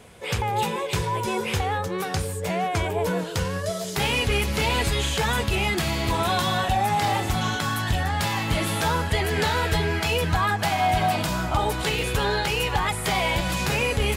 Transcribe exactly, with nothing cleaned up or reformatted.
I can't help myself. Maybe there's a shark in the water. There's something underneath my bed. Oh, please believe I said, baby.